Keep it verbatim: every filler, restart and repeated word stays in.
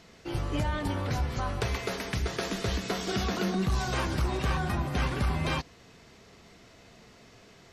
Я не права.